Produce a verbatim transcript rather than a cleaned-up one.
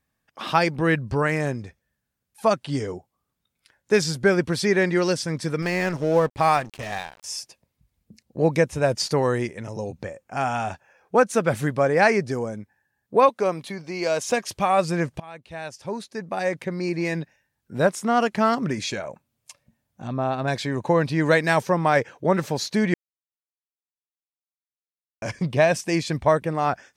hybrid brand. Fuck you. This is Billy Procida, and you're listening to the Man Whore Podcast. We'll get to that story in a little bit. Uh, what's up, everybody? How you doing? Welcome to the uh, Sex Positive Podcast, hosted by a comedian that's not a comedy show. I'm uh, I'm actually recording to you right now from my wonderful studio. Gas station parking lot